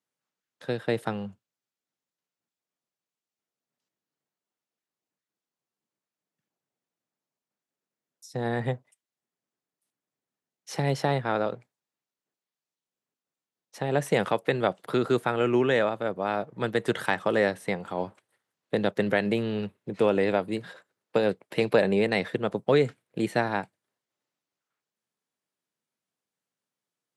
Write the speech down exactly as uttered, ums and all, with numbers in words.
เคย เคยฟัง ใช่ ใช่ ใช่ครับ แล้ว ใช่ แล้วเสียงเขาเป็นแบบ คือ คือฟังแล้วรู้เลยว่าแบบว่ามันเป็นจุดขายเขาเลยอะ เสียงเขา เป็นแบบเป็น branding เป็นตัวเลย แบบที่ เปิด เพลงเปิดอันนี้อันไหนขึ้นมาปุ๊บ อุ๊ย ลิซ่า